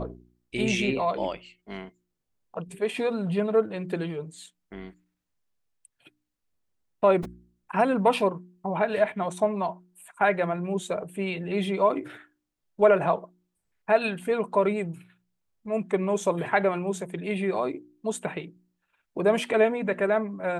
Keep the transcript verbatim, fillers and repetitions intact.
اي جي اي Artificial General Intelligence. طيب هل البشر او هل احنا وصلنا في حاجه ملموسه في الاي جي اي ولا الهواء؟ هل في القريب ممكن نوصل لحاجه ملموسه في الاي جي اي؟ مستحيل. وده مش كلامي، ده كلام